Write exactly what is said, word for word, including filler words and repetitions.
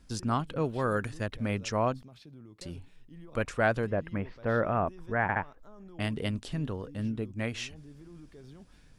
is not a word that may draw jealousy, but rather that may stir up wrath and enkindle indignation.